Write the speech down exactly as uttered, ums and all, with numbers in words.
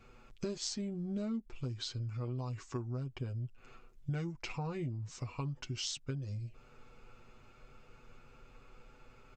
There seemed no place in her life for Reddin, no time for Hunter Spinney.